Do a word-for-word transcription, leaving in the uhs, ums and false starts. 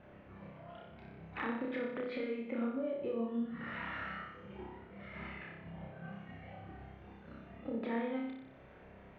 হালকা চপটা ছেড়ে দিতে হবে এবং জানি না